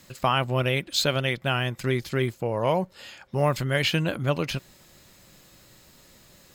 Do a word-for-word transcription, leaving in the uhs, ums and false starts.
at five one eight, seven eight nine, three three four zero. More information, Millerton.